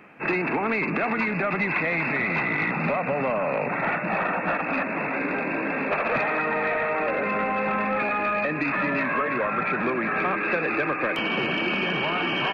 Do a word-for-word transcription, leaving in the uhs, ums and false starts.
fifteen twenty W W K B, Buffalo. N B C News Radio, I'm Richard Louie, top Senate Democrat.